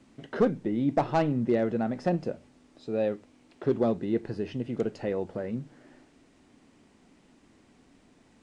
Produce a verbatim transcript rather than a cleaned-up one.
could be behind the aerodynamic centre. So there could well be a position, if you've got a tailplane,